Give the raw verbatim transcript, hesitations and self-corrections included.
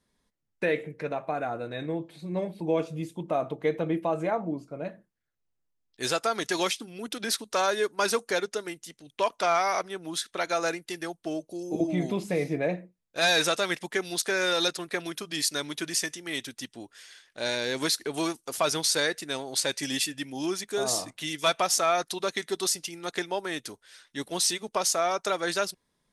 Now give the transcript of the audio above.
técnica da parada, né? Não, tu não gosta de escutar, tu quer também fazer a música, né? Exatamente, eu gosto muito de escutar, e eu- mas eu quero também, tipo, tocar a minha música pra galera entender um O que tu pouco. sente, né? É, exatamente, porque música eletrônica é muito disso, né? Muito de sentimento. Tipo, é, eu vou, es- eu vou fazer um set, né? Um set list de músicas Ah, que vai passar tudo aquilo que eu tô sentindo naquele momento. E eu consigo passar através das